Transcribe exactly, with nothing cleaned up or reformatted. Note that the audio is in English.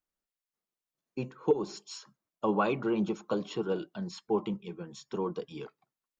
It hosts a wide range of cultural and sporting events throughout the year.